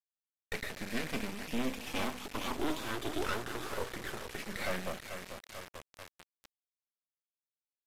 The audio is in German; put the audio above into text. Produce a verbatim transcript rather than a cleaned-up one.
Der Weltregierungsrat verurteilte die Angriffe auf die christlichen Kaiser.